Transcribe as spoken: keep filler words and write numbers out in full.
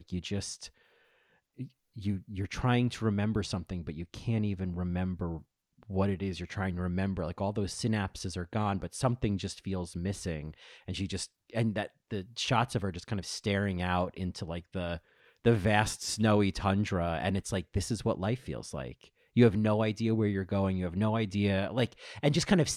you just you you're trying to remember something, but you can't even remember what it is you're trying to remember. Like all those synapses are gone, but something just feels missing. And she just, and that the shots of her just kind of staring out into like the, the vast snowy tundra. And it's like, this is what life feels like. You have no idea where you're going. You have no idea, like, and just kind of